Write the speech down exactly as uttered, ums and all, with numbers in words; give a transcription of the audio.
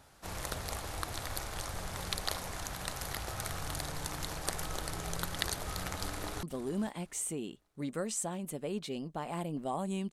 The Luma X C. Reverse signs of aging by adding volume